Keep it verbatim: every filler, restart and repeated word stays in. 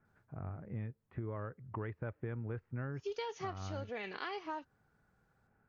uh, in, to our Grace F M listeners. She does have uh, children. I have.